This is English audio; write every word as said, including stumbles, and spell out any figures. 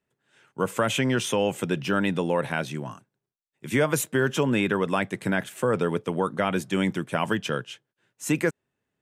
refreshing your soul for the journey the Lord has you on. If you have a spiritual need or would like to connect further with the work God is doing through Calvary Church, seek us